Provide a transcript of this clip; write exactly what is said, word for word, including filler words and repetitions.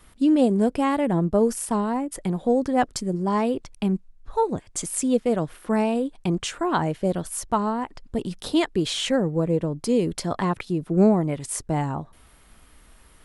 You may look at it on both sides and hold it up to the light and pull it to see if it'll fray and try if it'll spot, but you can't be sure what it'll do till after you've worn it a spell.